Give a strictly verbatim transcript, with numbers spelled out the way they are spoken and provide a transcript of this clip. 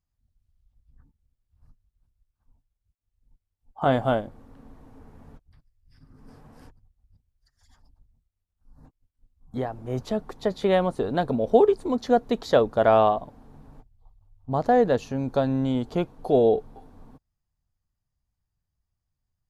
はいはい。いや、めちゃくちゃ違いますよ。なんかもう法律も違ってきちゃうから、またいだ瞬間に結構